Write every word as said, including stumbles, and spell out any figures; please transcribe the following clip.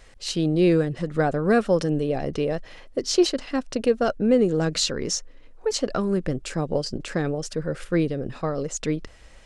She knew, and had rather revelled in the idea, that she should have to give up many luxuries, which had only been troubles and trammels to her freedom in Harley Street.